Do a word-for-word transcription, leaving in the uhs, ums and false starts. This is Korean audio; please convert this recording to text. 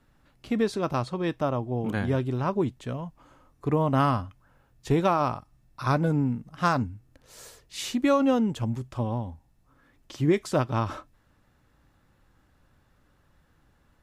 케이비에스가 다 섭외했다라고 네. 이야기를 하고 있죠. 그러나 제가 아는 한 십여 년 전부터 기획사가